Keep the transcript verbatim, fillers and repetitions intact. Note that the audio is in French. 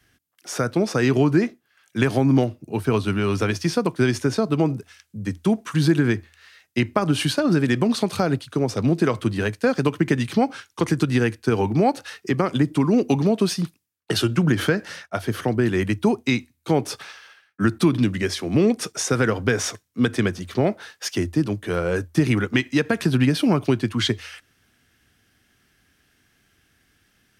ça a tendance à éroder les rendements offerts aux, aux investisseurs. Donc les investisseurs demandent des taux plus élevés. Et par-dessus ça, vous avez les banques centrales qui commencent à monter leurs taux directeurs. Et donc mécaniquement, quand les taux directeurs augmentent, eh ben, les taux longs augmentent aussi. Et ce double effet a fait flamber les, les taux. Et quand le taux d'une obligation monte, sa valeur baisse mathématiquement, ce qui a été donc euh, terrible. Mais il n'y a pas que les obligations hein, qui ont été touchées.